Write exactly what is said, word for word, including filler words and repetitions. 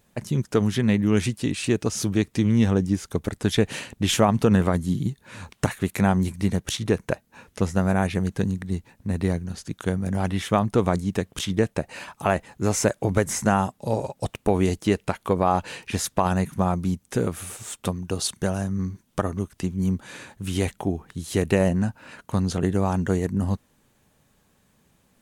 A tím k tomu, že nejdůležitější je to subjektivní hledisko, protože když vám to nevadí, tak vy k nám nikdy nepřijdete. To znamená, že my to nikdy nediagnostikujeme. No a když vám to vadí, tak přijdete. Ale zase obecná odpověď je taková, že spánek má být v tom dospělém produktivním věku jeden, konsolidován do jednoho